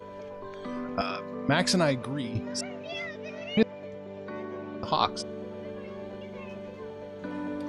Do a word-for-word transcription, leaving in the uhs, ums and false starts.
Uh, Max and I agree. Hawks.